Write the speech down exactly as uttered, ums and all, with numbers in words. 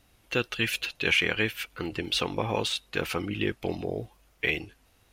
Später trifft der Sheriff an dem Sommerhaus der Familie Beaumont ein.